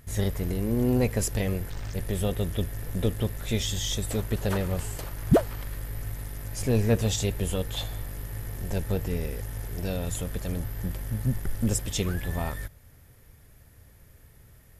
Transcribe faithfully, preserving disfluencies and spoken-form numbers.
Зрители, нека спрем епизода до, до тук и ще, ще се опитаме в след следващия епизод да бъде, да се опитаме да, да спечелим това